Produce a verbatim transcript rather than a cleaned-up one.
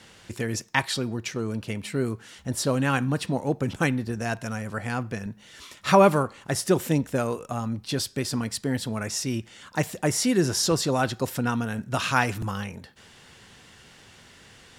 theories actually were true and came true. And so now I'm much more open-minded to that than I ever have been. However, I still think, though, um, just based on my experience and what I see, I, th- I see it as a sociological phenomenon, the hive mind.